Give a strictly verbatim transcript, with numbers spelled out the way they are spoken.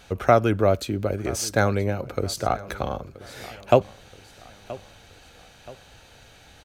But proudly brought to you by the astounding outpost dot com. Help